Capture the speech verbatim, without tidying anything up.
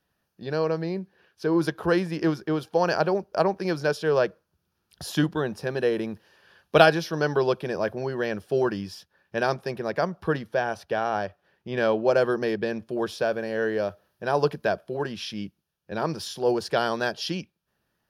You know what I mean? So it was a crazy, it was, it was fun. I don't, I don't think it was necessarily like super intimidating, but I just remember looking at like when we ran forties and I'm thinking like, I'm a pretty fast guy, you know, whatever it may have been, four, seven area. And I look at that forty sheet and I'm the slowest guy on that sheet.